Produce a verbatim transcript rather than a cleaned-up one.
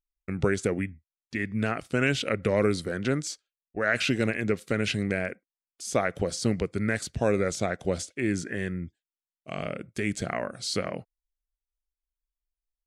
Embrace that we did not finish, A Daughter's Vengeance. We're actually going to end up finishing that side quest soon, but the next part of that side quest is in uh, Day Tower. So